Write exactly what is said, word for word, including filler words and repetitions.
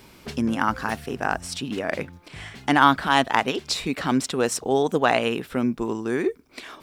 in the Archive Fever studio. An archive addict who comes to us all the way from Bulu,